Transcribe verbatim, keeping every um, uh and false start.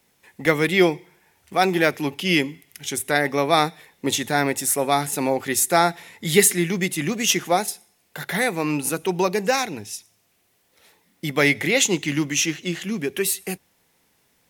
говорил. Евангелие от Луки, шестая глава, мы читаем эти слова самого Христа. «Если любите любящих вас, какая вам за то благодарность? Ибо и грешники, любящих их, любят». То есть это